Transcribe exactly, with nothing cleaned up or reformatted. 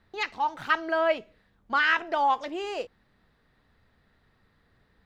เนี่ยทองคำเลยมาเป็นดอกเลยพี่